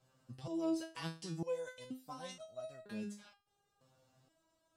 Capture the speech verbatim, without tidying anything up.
polos, activewear, and fine leather goods.